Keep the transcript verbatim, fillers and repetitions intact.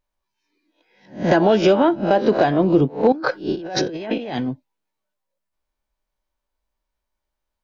De molt jove va tocar en un grup punk i va estudiar piano.